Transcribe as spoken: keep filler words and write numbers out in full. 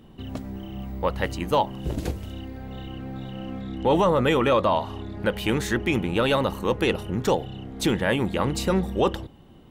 我太急躁了。我万万没有料到，那平时病病殃殃的河贝勒洪胄，竟然用洋枪火捅，